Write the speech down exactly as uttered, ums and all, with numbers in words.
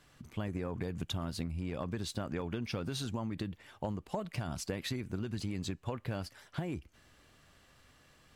play the old advertising here. I better start the old intro. This is one we did on the podcast, actually, of the Liberty N Z podcast. Hey,